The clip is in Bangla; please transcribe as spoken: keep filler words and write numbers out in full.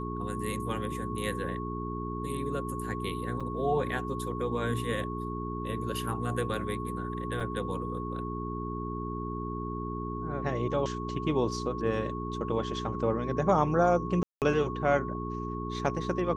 আবার যে ইনফরমেশন নিয়ে যায়, তো এইগুলা তো থাকেই। এখন ও এত ছোট বয়সে এগুলো সামলাতে পারবে কিনা, এটাও একটা বড় ব্যাপার। আহ, হ্যাঁ, এটা অবশ্য ঠিকই বলছো যে ছোট বয়সে সামলাতে পারবে না। দেখো আমরা কিন্তু কলেজে ওঠার সাথে সাথেই বা